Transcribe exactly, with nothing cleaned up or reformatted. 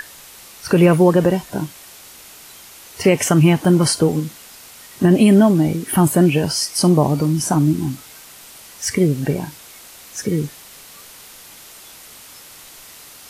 Skulle jag våga berätta? Tveksamheten var stor, men inom mig fanns en röst som bad om sanningen. Skriv, Bea. Skriv.